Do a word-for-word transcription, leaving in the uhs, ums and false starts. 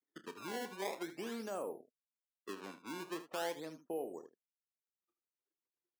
But here's what we do know, is when Jesus called him forward,